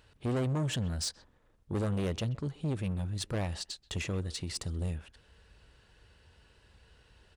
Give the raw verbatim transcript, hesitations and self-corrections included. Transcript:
He lay motionless, with only a gentle heaving of his breast to show that he still lived.